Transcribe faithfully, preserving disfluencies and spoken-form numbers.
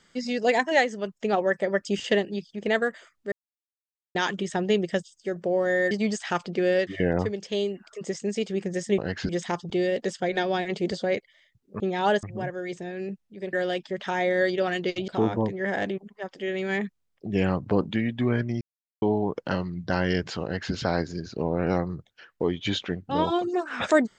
Because you like I feel like that's one thing about work at work you shouldn't you, you can never really not do something because you're bored. You just have to do it Yeah, to maintain consistency, to be consistent. You actually. just have to do it despite not wanting to, despite being out, it's Mhm. whatever reason. You can or like you're tired, you don't want to do it, you So, cocked but in your head, you have to do it anyway. yeah, but do you do any so um diets or exercises or um or you just drink milk? Um, for